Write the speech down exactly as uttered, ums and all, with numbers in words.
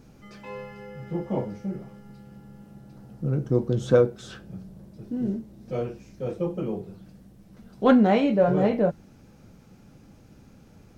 Hvor kommer du da? Det er klokken seks. Mm. Skal jeg stoppe låten? Å, nei da, nei da.